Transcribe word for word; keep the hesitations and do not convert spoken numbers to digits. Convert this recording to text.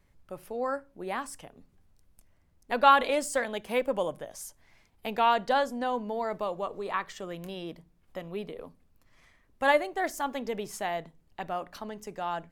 before we ask him. Now, God is certainly capable of this, and God does know more about what we actually need than we do. But I think there's something to be said about coming to God